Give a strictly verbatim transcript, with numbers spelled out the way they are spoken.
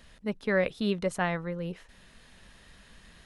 The curate heaved a sigh of relief.